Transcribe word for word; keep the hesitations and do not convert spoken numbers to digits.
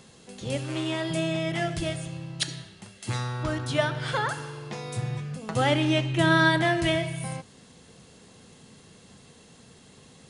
Give me a little kiss, would ya, huh? What are you gonna miss?